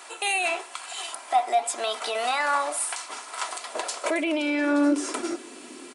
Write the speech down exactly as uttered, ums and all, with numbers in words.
But let's make your nails. Pretty nails.